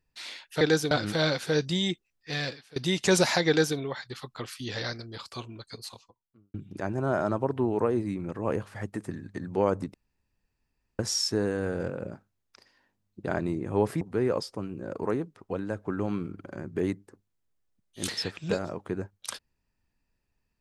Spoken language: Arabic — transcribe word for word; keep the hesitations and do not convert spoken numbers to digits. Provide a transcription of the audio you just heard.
فلازم ف- مم. فدي آه، فدي كذا حاجة لازم الواحد يفكر فيها يعني لما يختار مكان سفر. يعني انا انا برضو رايي من رايك في حته ال- البعد دي. بس آه، يعني هو في بي اصلا قريب ولا كلهم آه، بعيد؟ انت لا، سافرتها او كده؟